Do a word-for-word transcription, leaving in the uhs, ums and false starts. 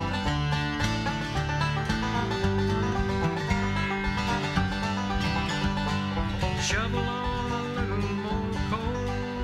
Shovel on a little more coal.